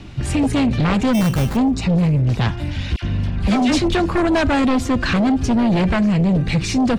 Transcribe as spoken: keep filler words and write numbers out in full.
생생 라디오 마거진 장량입니다. 현재 신종 코로나 바이러스 감염증을 예방하는 백신 접